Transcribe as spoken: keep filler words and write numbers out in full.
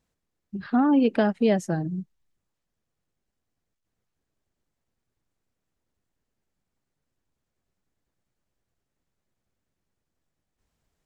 हाँ, ये काफी आसान है।